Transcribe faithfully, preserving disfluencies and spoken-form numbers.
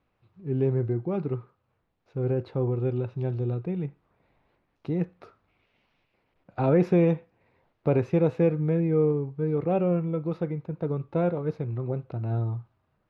El eme pe cuatro. Se habrá echado a perder la señal de la tele. ¿Qué es esto? A veces pareciera ser medio, medio raro en la cosa que intenta contar, a veces no cuenta nada.